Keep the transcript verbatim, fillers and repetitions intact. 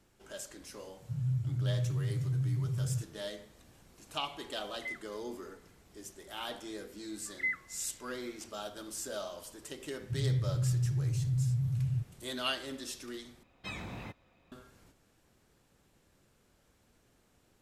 Pest Control. I'm glad you were able to be with us today. The topic I'd like to go over is the idea of using sprays by themselves to take care of bed bug situations. In our industry,